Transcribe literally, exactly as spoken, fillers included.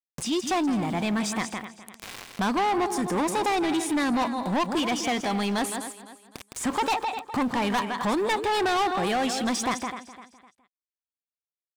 じいちゃんになられました。孫を持つ同世代のリスナーも多くいらっしゃると思います。そこで今回はこんなテーマをご用意しました。